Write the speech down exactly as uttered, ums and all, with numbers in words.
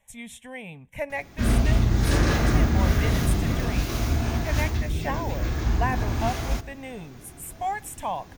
you stream. Connect the snooze. ten more minutes to dream. Connect the shower. Lather up with the news. Sports talk.